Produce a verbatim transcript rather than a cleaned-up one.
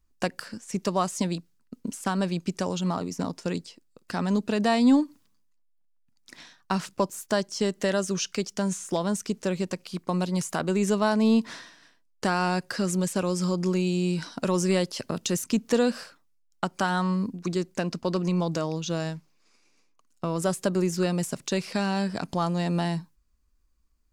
tak si to vlastne vy, same vypýtalo, že mali by sme otvoriť kamennú predajňu. A v podstate teraz už, keď ten slovenský trh je taký pomerne stabilizovaný, tak sme sa rozhodli rozvíjať český trh a tam bude tento podobný model, že zastabilizujeme sa v Čechách a plánujeme